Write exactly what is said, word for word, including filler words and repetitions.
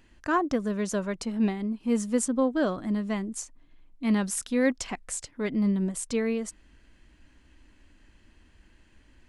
God delivers over to men his visible will in events, an obscure text written in a mysterious